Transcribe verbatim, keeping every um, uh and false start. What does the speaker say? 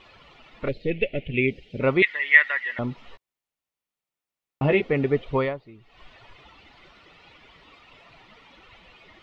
ਪ੍ਰਸਿੱਧ ਐਥਲੀਟ ਰਵੀ ਦਹੀਆ ਦਾ ਜਨਮ ਹਰੀ ਪਿੰਡ ਵਿੱਚ ਹੋਇਆ ਸੀ।